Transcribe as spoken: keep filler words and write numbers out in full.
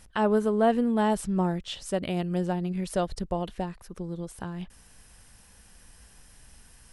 "I was eleven last March," said Anne, resigning herself to bald facts with a little sigh.